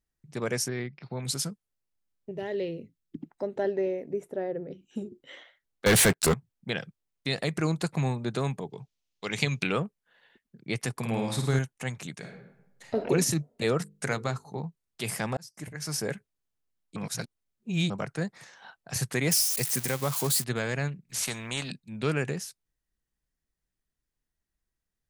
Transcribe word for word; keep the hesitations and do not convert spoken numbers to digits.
¿Te parece que juguemos eso? Dale, con tal de distraerme. Perfecto. Mira, ti- hay preguntas como de todo un poco. Por ejemplo, y esta es como súper tranquilita. Ok. ¿Cuál es el peor trabajo que jamás querrás hacer? Y, no, o sea, y aparte, ¿aceptarías este trabajo si te pagaran cien mil dólares?